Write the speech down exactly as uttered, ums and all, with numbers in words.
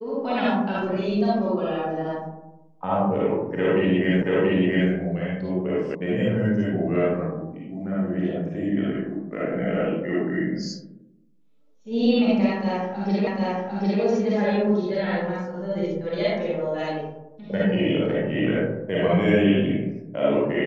Uh, bueno, aburridita un poco, la verdad. Ah, pero creo que llegué, creo que llegué ese momento perfecto. Déjame jugar una, una bella trivia de cultura general. ¿Qué opinas? Sí, me encanta, aunque luego sí te fallo un poquito en algunas cosas de historia, pero dale. Tranquila, tranquila. Te mandé ahí el link a lo que